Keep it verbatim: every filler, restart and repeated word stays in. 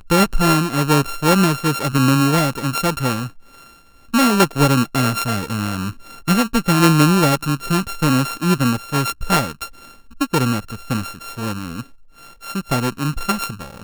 Thereupon I wrote four measures of a minuet and said to her, "Now look what an ass I am. I have begun a minuet and can't finish even the first part. Be good enough to finish it for me." She thought it impossible.